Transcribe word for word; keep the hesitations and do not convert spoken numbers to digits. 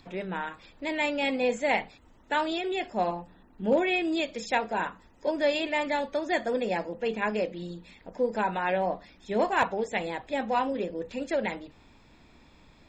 တွင်းမှာနှစ်နိုင်ငံနယ်စပ်တောင်ရင်းမြစ်ခေါ်မိုးရေးမြစ်တစ်လျှောက်ကကုန်သွယ်ရေးလမ်းကြောင်းသုံးဆယ့်သုံးနေရာကိုပိတ်ထားခဲ့ပြီးအခုအခါမှာတော့ယောဂပိုးဆိုင်ရာပြန့်ပွားမှုတွေကိုထိန်းချုပ်နိုင်ပြီ